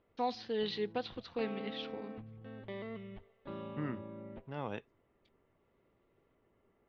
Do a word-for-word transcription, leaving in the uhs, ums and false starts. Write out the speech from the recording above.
Je pense, euh, j'ai pas trop trop aimé, je trouve. Hmm. Ah ouais.